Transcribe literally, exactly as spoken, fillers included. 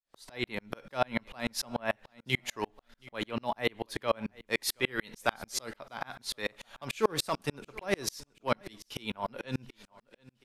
stadium, but going and playing somewhere neutral where you're not able to go and experience that and soak up that atmosphere, I'm sure is something that the players won't be keen on. And